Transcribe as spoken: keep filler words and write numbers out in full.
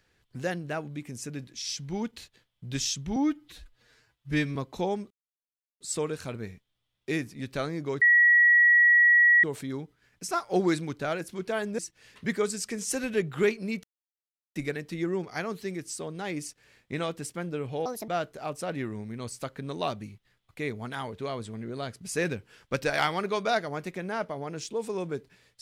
then that would be considered shbut. The shbut b'makom sorech harbe. Is you're telling a goy or for you. It's not always mutar. It's mutar in this because it's considered a great need to get into your room. I don't think it's so nice, you know, to spend the whole Shabbat outside your room, you know, stuck in the lobby. Okay, one hour, two hours, you want to relax. Beseder. But I want to go back. I want to take a nap. I want to shlof a little bit.